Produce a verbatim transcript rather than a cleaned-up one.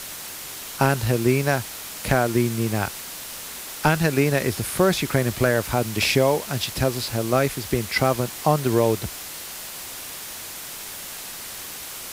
Anhelina Kalinina. Anhelina is the first Ukrainian player I've had on the show, and she tells us how life has been travelling on the road.